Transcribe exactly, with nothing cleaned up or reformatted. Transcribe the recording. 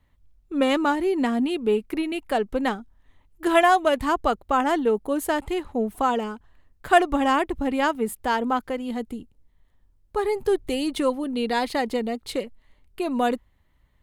મેં મારી નાની બેકરીની કલ્પના ઘણા બધા પગપાળા લોકો સાથે હૂંફાળા, ખળભળાટભર્યા વિસ્તારમાં કરી હતી, પરંતુ તે જોવું નિરાશાજનક છે કે મળતી